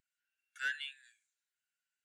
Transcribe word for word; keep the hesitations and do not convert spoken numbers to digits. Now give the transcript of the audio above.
Kaning